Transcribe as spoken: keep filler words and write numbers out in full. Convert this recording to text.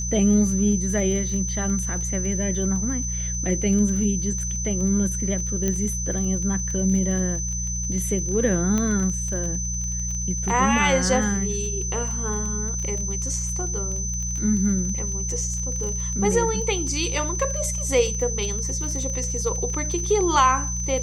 Tem uns vídeos aí, a gente já não sabe se é verdade ou não, né? Mas tem uns vídeos que tem umas criaturas estranhas na câmera de segurança e tudo Ah, eu já mais. vi. Aham. É muito assustador. Uhum. É muito assustador. Mas eu não Medo. entendi, eu nunca pesquisei também. Eu não sei se você já pesquisou o porquê que lá